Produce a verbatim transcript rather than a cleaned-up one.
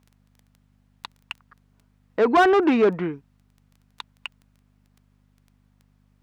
Egua no do yɛ dur.